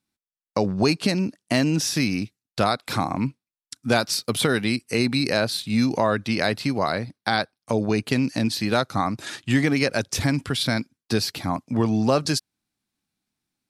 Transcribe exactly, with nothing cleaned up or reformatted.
awaken n c dot com. That's absurdity, A B S U R D I T Y, at awaken n c dot com. You're going to get a ten percent discount. We'd love to